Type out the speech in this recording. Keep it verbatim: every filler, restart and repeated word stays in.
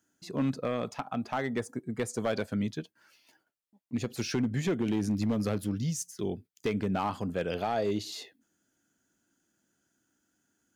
und äh, ta- an Tagegäste weitervermietet. Und ich habe so schöne Bücher gelesen, die man so halt so liest, so Denke nach und werde reich.